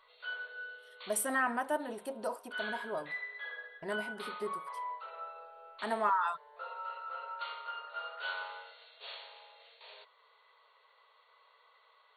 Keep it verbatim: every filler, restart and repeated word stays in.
بس انا عامه الكبده اختي بتعملها حلو قوي. انا بحب كبده اختي. انا مع.